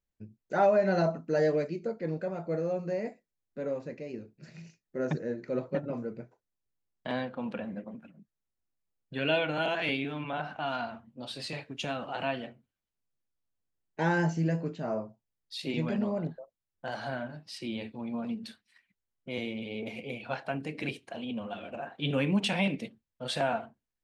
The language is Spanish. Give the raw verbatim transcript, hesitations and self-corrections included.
Ah, bueno, la Playa Huequito, que nunca me acuerdo dónde es, pero sé que he ido. Pero eh, conozco el nombre, pues. Ah, comprendo, comprendo. Yo la verdad he ido más a, no sé si has escuchado, Araya. Ah, sí, la he escuchado. Sí, Dicen que es muy bueno, bonito. ajá, sí, es muy bonito. Eh, es bastante cristalino, la verdad. Y no hay mucha gente. O sea,